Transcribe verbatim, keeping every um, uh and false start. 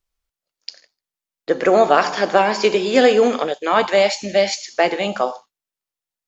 De brânwacht hat woansdei de hiele jûn oan it neidwêsten west by de winkel.